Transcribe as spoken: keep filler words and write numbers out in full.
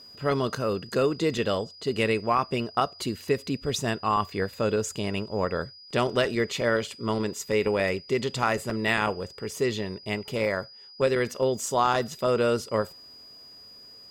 Promo code GODIGITAL to get a whopping up to fifty percent off your photo scanning order. Don't let your cherished moments fade away. Digitize them now with precision and care. Whether it's old slides, photos, or